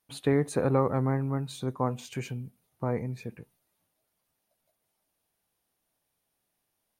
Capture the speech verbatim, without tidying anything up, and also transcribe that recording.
states allow amendments to the constitution by initiative.